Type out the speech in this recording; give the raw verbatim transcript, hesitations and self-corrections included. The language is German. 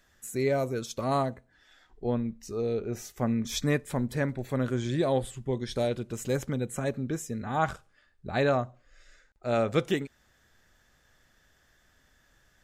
sehr, sehr stark und äh, ist von Schnitt, vom Tempo, von der Regie auch super gestaltet. Das lässt mir in der Zeit ein bisschen nach. Leider äh, wird gegen